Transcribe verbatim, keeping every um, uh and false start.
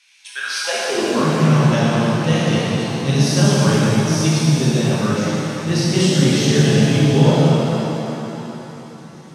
It's been a staple of Working Alabama for decades and is celebrating its sixty-fifth anniversary. This history is shared in a few words.